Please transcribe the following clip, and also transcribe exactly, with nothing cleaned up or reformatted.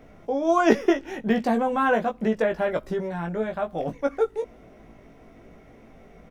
อุ้ยดีใจมากๆเลยครับดีใจแทนกับทีมงานด้วยครับผม